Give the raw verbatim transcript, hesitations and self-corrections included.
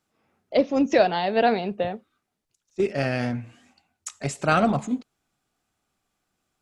E funziona, è veramente. Sì, è, è strano, ma funziona.